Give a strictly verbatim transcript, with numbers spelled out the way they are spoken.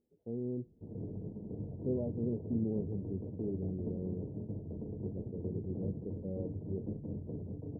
plan. I feel like we're going to see more injuries clear down the road. Like I said, it'll be less to help with